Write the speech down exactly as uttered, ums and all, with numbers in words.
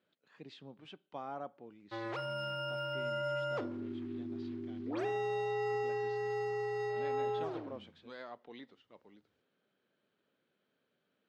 χρησιμοποιούσε πάρα πολύ συχνά τα φίλη του Σταύρος για να σε κάνει εμπλακή συναισθήματα. Ναι, ναι, ξέρω το πρόσεξες. Ε, απολύτως, απολύτως.